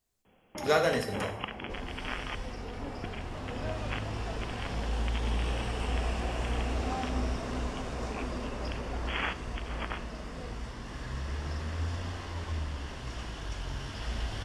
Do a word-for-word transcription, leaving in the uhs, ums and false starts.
ज्यादा नहीं सुनता।